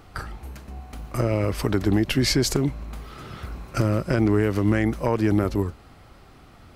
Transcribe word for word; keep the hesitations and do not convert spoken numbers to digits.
uh, for the Dimitri system, uh, and we have a main audio network.